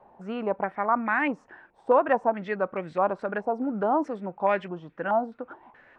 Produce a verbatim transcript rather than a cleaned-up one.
Brasília para falar mais sobre essa medida provisória, sobre essas mudanças no Código de Trânsito.